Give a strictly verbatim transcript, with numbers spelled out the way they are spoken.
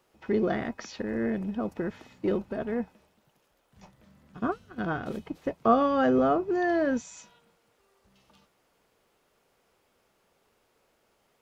relax her and help her feel better. Ah, look at that. Oh, I love this.